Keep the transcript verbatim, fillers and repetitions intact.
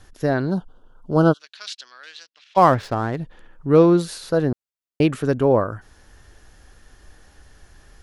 Then one of the customers at the far side rose suddenly and made for the door.